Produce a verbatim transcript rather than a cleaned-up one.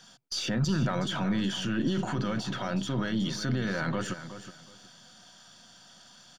前进党的成立是伊库德集团作为以色列两个主